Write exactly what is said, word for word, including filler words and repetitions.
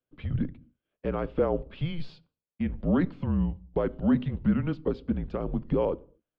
therapeutic. And I found peace in breakthrough by breaking bitterness by spending time with God.